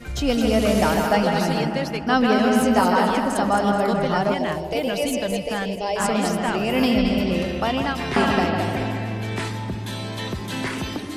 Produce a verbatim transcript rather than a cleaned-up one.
ನಾವು ಎದುರಿಸಿದ ಆರ್ಥಿಕ ಸವಾಲುಗಳು ಪ್ರೇರಣೆಯ ಮೇಲೆ ಪರಿಣಾಮ ಬೀರುತ್ತವೆ.